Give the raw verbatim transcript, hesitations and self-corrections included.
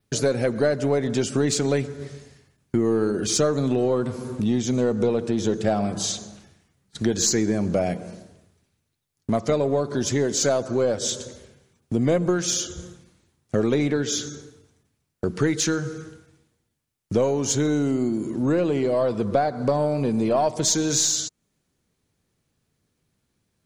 that have graduated just recently, who are serving the Lord, using their abilities, their talents. It's good to see them back. My fellow workers here at Southwest, the members, her leaders, her preacher, those who really are the backbone in the offices,